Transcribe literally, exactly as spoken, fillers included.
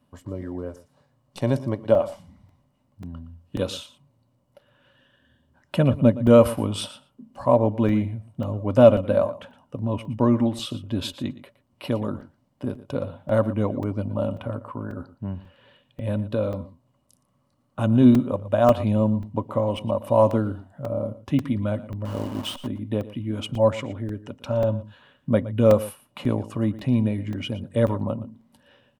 we're familiar with. Kenneth McDuff. Mm. Yes. Kenneth McDuff was probably, no, without a doubt, the most brutal, sadistic killer that uh, I ever dealt with in my entire career. Mm. And uh, I knew about him because my father, uh, T P McNamara, was the deputy U S Marshal here at the time. McDuff killed three teenagers in Everman.